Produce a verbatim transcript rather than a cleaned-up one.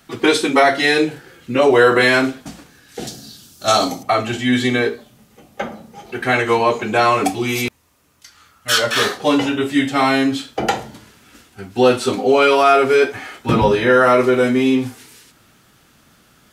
the piston back in, no wear band. Um, I'm just using it to kind of go up and down and bleed. All right, after I've plunged it a few times, I've bled some oil out of it, bled all the air out of it, I mean.